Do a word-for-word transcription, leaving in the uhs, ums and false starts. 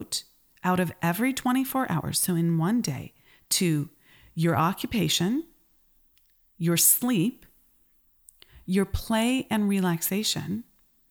out of every twenty-four hours, so in one day, to your occupation, your sleep, your play and relaxation,